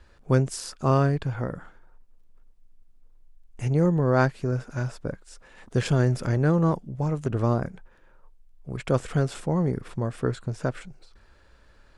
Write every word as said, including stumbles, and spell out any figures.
whence I to her. In your miraculous aspects there shines I know not what of the divine, which doth transform you from our first conceptions.